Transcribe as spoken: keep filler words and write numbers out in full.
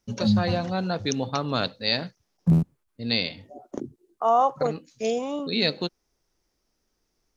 kesayangan Nabi Muhammad ya. Ini. Oh, kucing. Iya, kucing.